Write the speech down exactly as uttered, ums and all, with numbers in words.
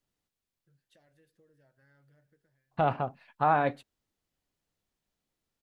Charges थोड़े ज़्यादा है, घर पे तो है। हाँ हाँ हाँ।